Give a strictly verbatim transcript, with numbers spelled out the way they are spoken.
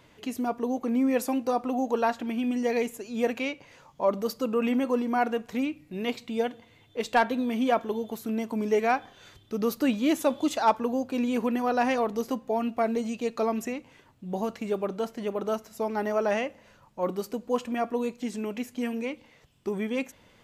इसमें आप लोगों को न्यू ईयर सॉन्ग तो आप लोगों को लास्ट में ही मिल जाएगा इस ईयर के। और दोस्तों डोली में गोली मार दे थ्री नेक्स्ट ईयर स्टार्टिंग में ही आप लोगों को सुनने को मिलेगा। तो दोस्तों ये सब कुछ आप लोगों के लिए होने वाला है। और दोस्तों पवन पांडे जी के कलम से बहुत ही ज़बरदस्त ज़बरदस्त सॉन्ग आने वाला है। और दोस्तों पोस्ट में आप लोग एक चीज़ नोटिस किए होंगे तो विवेक